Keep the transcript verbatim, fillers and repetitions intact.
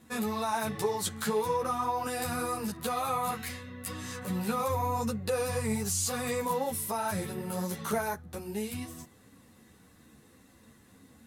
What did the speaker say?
Light pulls a coat on in the dark. Another day, the same old fight, another crack beneath